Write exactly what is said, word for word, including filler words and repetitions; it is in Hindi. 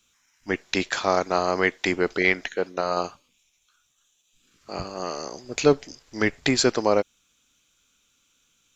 मिट्टी खाना, मिट्टी पे पेंट करना। हाँ, मतलब मिट्टी से तुम्हारा